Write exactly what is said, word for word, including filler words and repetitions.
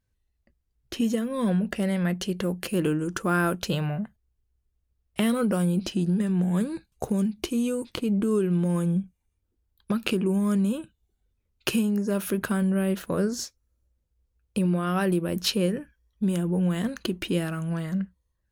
Tic angö mukene ma tït okeloni twërö tïmö? Ën ödönyö ï tic më mony kun tïö kï dul mony ma kilwongo nï Kings African Rifles ï mwaka alip acël mïa abongwen kï pyerangwen.